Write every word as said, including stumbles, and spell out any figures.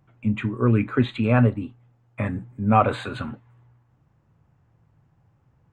into early Christianity and Gnosticism.